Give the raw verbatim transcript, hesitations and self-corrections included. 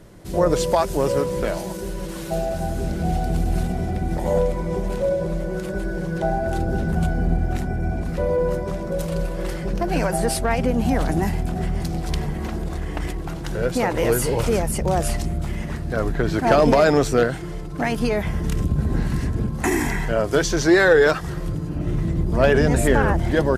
Where the spot was, it fell. I think it was just right in here, wasn't it? Yes, yeah, this. It was. Yes, it was. Yeah, because the right combine here. was there. Right here. Yeah, this is the area. Right in, in here. Spot. Give or